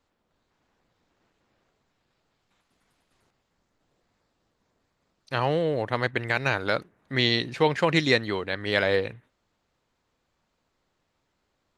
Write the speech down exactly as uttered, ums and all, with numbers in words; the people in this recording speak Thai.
เอ้าทำไมเป็นงั้นน่ะแล้วมีช่วงช่วงที่เรียนอยู่เนี่ยมีอะไร